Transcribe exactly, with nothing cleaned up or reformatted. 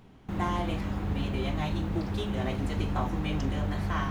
ได้เลยค่ะคุณเมย์เดี๋ยวยังไงอินบุ๊กิ้งหรืออะไรอินจะติดต่อคุณเมย์เหมือนเดิมนะคะ